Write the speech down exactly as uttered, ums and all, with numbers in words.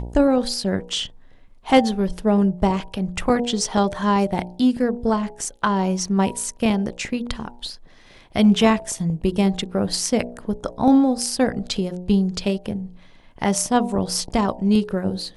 thorough search. Heads were thrown back and torches held high that eager Black's eyes might scan the treetops, and Jackson began to grow sick with the almost certainty of being taken, as several stout Negroes